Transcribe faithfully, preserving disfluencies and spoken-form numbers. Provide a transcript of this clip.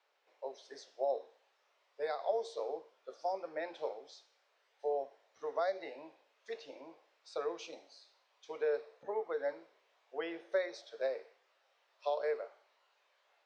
of this wall. They are also the fundamentals for providing fitting solutions to the problem we face today. However,